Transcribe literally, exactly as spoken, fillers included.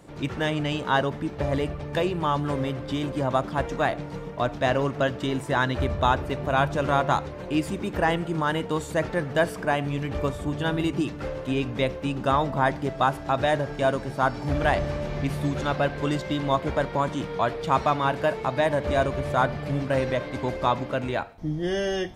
इतना ही नहीं, आरोपी पहले कई मामलों में जेल की हवा खा चुका है और पैरोल पर जेल से आने के बाद से फरार चल रहा था। एसीपी क्राइम की माने तो सेक्टर दस क्राइम यूनिट को सूचना मिली थी कि एक व्यक्ति गांव घाट के पास अवैध हथियारों के साथ घूम रहा है। इस सूचना पर पुलिस टीम मौके पर पहुंची और छापा मारकर अवैध हथियारों के साथ घूम रहे व्यक्ति को काबू कर लिया। ये